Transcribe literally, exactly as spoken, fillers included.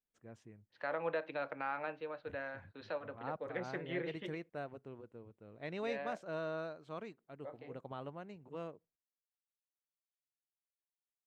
Gasin. Sekarang udah tinggal kenangan sih Mas, udah susah, Gak udah punya apa-apa, keluarga ya sendiri. jadi cerita, betul betul betul. Anyway Ya, Mas, eee, sorry, aduh ke udah oke. kemalaman nih, gua